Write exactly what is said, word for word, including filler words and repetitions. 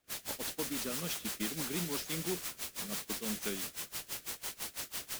o odpowiedzialności firm, greenwashingu nadchodzącej